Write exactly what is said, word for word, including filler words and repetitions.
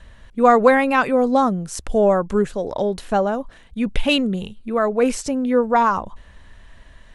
You are wearing out your lungs, poor brutal old fellow. You pain me. You are wasting your row.